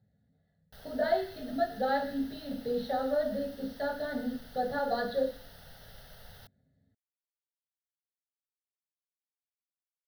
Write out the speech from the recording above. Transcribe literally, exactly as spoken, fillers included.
खुदाई खिदमतगार दी भीड़ पेशावर दे किस्सा कहानी कथावाचक